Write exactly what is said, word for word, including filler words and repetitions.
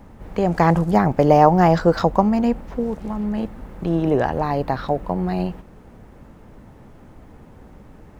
เตรียมการทุกอย่างไปแล้วไงคือเขาก็ไม่ได้พูดว่าไม่ดีหรืออะไรแต่เขาก็ไม่